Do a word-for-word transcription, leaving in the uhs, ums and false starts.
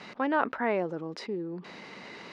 Why not pray a little, too?